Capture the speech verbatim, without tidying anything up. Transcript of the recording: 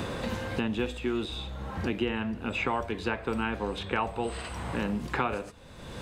then just use again a sharp X-Acto knife or a scalpel and cut it.